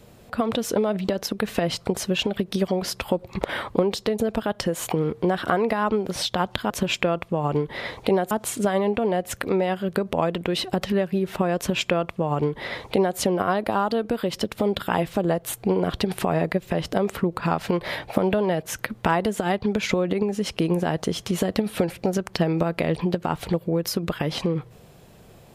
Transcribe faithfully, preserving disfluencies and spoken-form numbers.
kommt es immer wieder zu Gefechten zwischen Regierungstruppen und den Separatisten. Nach Angaben des Stadtrats zerstört worden. Den Nazis seien in Donezk mehrere Gebäude durch Artilleriefeuer zerstört worden. Die Nationalgarde berichtet von drei Verletzten nach dem Feuergefecht am Flughafen von Donezk. Beide Seiten beschuldigen sich gegenseitig, die seit dem fünften September geltende Waffenruhe zu brechen.